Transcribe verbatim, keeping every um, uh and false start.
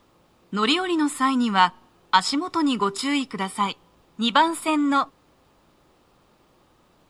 乗り降りの際には足元にご注意ください。にばん線の